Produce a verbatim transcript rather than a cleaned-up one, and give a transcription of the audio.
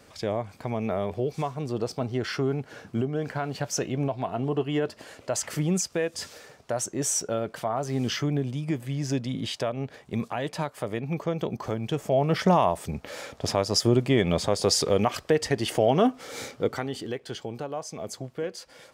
Ja, kann man äh, hoch machen, sodass man hier schön lümmeln kann. Ich habe es ja eben noch mal anmoderiert. Das Queensbett, das ist äh, quasi eine schöne Liegewiese, die ich dann im Alltag verwenden könnte und könnte vorne schlafen. Das heißt, das würde gehen. Das heißt, das äh, Nachtbett hätte ich vorne, äh, kann ich elektrisch runterlassen als Hubbett.